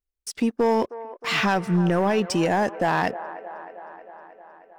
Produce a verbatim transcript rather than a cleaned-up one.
people have no idea that